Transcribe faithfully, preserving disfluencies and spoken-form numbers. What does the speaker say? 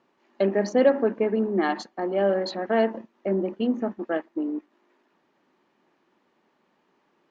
El tercero fue Kevin Nash, aliado de Jarrett en The Kings of Wrestling.